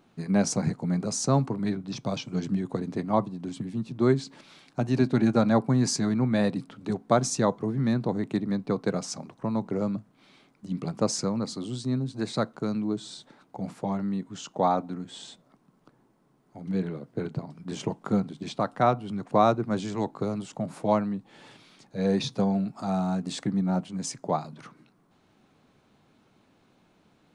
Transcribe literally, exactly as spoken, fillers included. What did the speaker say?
Nessa recomendação, por meio do despacho dois mil e quarenta e nove de dois mil e vinte e dois, a diretoria da ANEEL conheceu e, no mérito, deu parcial provimento ao requerimento de alteração do cronograma de implantação dessas usinas, destacando-as conforme os quadros, ou melhor, perdão, deslocando-os, destacados no quadro, mas deslocando-os conforme é, estão ah, discriminados nesse quadro.